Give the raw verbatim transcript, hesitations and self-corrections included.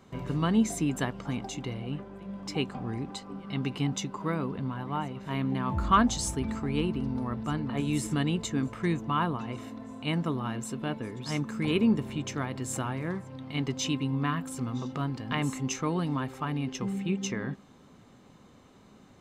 The money seeds I plant today take root and begin to grow in my life. I am now consciously creating more abundance. I use money to improve my life and the lives of others. I am creating the future I desire and achieving maximum abundance. I am controlling my financial future